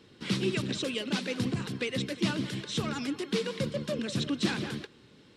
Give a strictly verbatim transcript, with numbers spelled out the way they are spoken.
Y yo que soy el rapper, un rapper especial, solamente pido que te pongas a escuchar.